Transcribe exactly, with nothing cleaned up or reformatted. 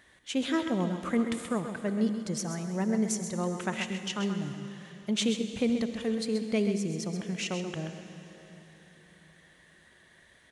She had on a print frock of a neat design reminiscent of old-fashioned china, and she had pinned a posy of daisies on her shoulder.